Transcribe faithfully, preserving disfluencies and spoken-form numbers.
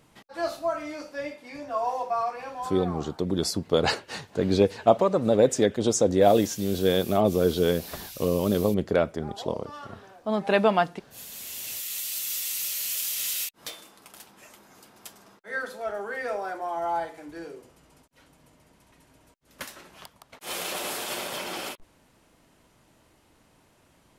filmu, že to bude super. Takže, a podobné veci, akože sa diali s ním, že naozaj, že on je veľmi kreatívny človek. Ono treba mať... Tý... Here's what a real em er i can do.